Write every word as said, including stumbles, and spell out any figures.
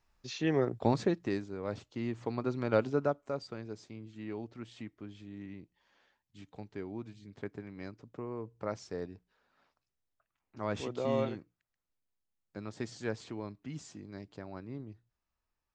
Assisti, mano. Com certeza, eu acho que foi uma das melhores adaptações, assim, de outros tipos de, de conteúdo, de entretenimento pro, pra série. Eu acho Pô, da hora. que, eu não sei se você já assistiu One Piece, né, que é um anime.